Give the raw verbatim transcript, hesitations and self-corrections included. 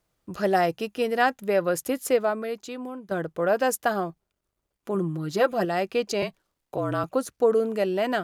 भलायकी केंद्रांत वेवस्थीत सेवा मेळची म्हूण धडपडत आसतां हांव, पूण म्हजे भलायकेचें कोणाकूच पडून गेल्लें ना.